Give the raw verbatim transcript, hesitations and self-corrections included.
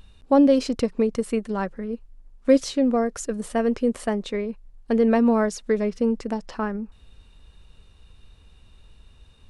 One day she took me to see the library, rich in works of the seventeenth century and in memoirs relating to that time.